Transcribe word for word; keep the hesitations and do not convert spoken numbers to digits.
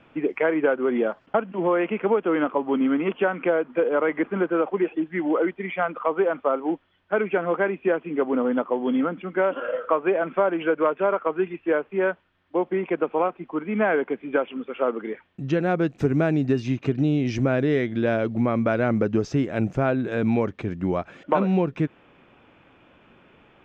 کاری دادوەریە هەردوو هۆیەکی کە بۆتەوەی نەقەڵبوونی من یەکیان کە ڕێگرتن لە تەدەخولی حیزبی بوو ئەوی تریشان قەزەی ئەنفال بوو هەرویان هۆکاری سیاسین کە بوونەوەی نەقەڵبوونی من چونکە قەزەی ئەنفالیش لە دواتارە قەزەیەکی سیاسیە بۆ پێی کە دەسەڵاتی کوردی ناوێت کەسی جاشن مستەشار بگرێ. جەنابەت فەرمانی دەستگیرکردنی ژمارەیەک لە گومانباران بە دۆسەی ئەنفال مۆر کردووە. ئەم مۆرکرد